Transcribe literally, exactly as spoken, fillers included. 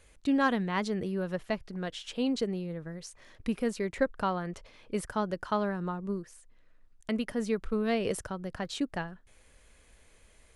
Do not imagine that you have effected much change in the universe because your tripcollant is called the cholera morbus, and because your puree is called the kachuka.